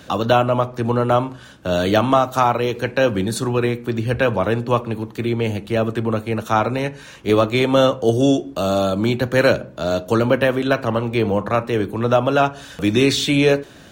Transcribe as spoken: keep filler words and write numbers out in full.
අවදානමක් තිබුණා නම් යම් ආකාරයකට විනිසුරුවරයෙක් විදිහට වරෙන්තුවක් නිකුත් කිරීමේ හැකියාව තිබුණා කියන කාරණය, ඒ වගේම ඔහු මීට පෙර කොළඹට ඇවිල්ලා තමන්ගේ මෝටර් රථය විකුණ දමලා විදේශීය